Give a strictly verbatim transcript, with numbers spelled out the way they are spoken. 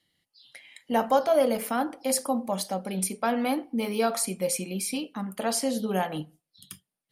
La pota d'elefant és composta principalment de diòxid de silici amb traces d'urani.